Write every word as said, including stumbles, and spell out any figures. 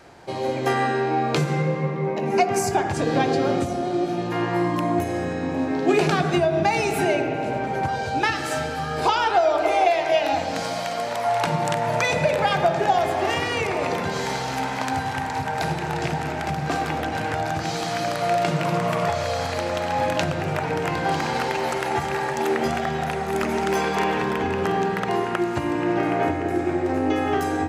X Factor graduates, we have the amazing Matt Cardle here, here. Big, big round of applause, please.